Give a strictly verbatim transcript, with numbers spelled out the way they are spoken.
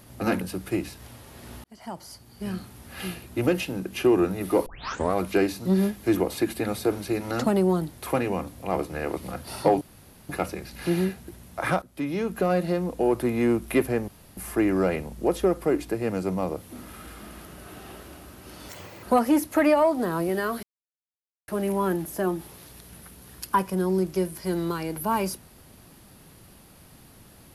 and that gets a piece. It helps, yeah. You mentioned children. You've got Jason, mm-hmm. who's what, sixteen or seventeen now? twenty-one. twenty-one. Well, I was near, wasn't I? Old cuttings. Mm-hmm. How, do you guide him or do you give him free rein? What's your approach to him as a mother? Well, he's pretty old now, you know. twenty-one, so I can only give him my advice.